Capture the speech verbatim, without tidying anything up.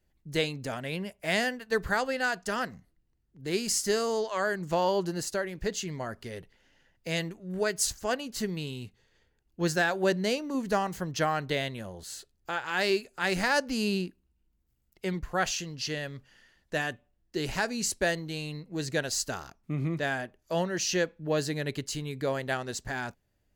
Dane Dunning, and they're probably not done. They still are involved in the starting pitching market. And what's funny to me was that when they moved on from Jon Daniels, I I, I had the impression, Jim, that the heavy spending was going to stop, mm-hmm. that ownership wasn't going to continue going down this path.